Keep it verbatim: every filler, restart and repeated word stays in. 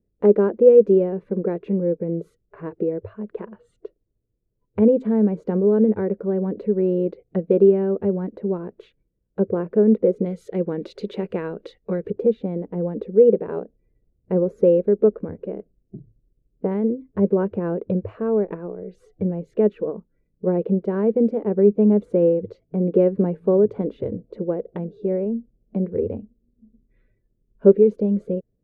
I got the idea from Gretchen Rubin's Happier podcast. Anytime I stumble on an article I want to read, a video I want to watch, a Black-owned business I want to check out, or a petition I want to read about, I will save or bookmark it. Then I block out empower hours in my schedule where I can dive into everything I've saved and give my full attention to what I'm hearing and reading. Hope you're staying safe.